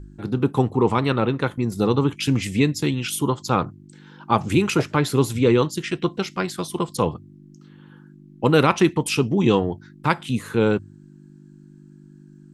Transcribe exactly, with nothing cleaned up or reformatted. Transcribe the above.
gdyby konkurowania na rynkach międzynarodowych czymś więcej niż surowcami. A większość państw rozwijających się to też państwa surowcowe. One raczej potrzebują takich